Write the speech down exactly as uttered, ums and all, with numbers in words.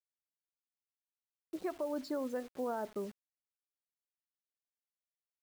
Я получил зарплату.